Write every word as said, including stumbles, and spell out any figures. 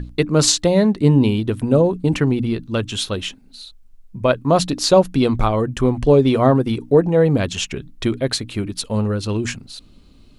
It must stand in need of no intermediate legislations, but must itself be empowered to employ the arm of the ordinary magistrate to execute its own resolutions.